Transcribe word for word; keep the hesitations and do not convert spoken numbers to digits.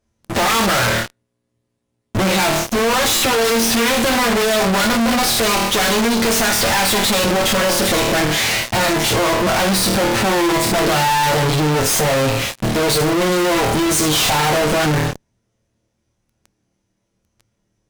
Bomber. We have four stories, three of them are real, one of them is fake. Johnny Lucas has to ascertain which one is the fake one. And well, I used to play pool with my dad, and he would say, there's a real easy shot of them.